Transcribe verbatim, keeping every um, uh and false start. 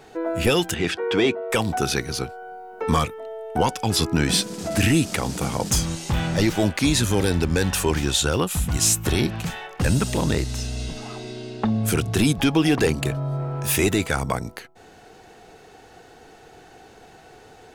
Geld heeft twee kanten, zeggen ze. Maar wat als het nu eens drie kanten had? En je kon kiezen voor rendement voor jezelf, je streek en de planeet. Verdriedubbel je denken. V D K Bank.